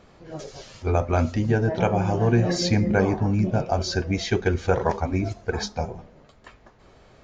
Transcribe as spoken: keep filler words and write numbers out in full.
La plantilla de trabajadores siempre ha ido unida al servicio que el ferrocarril prestaba.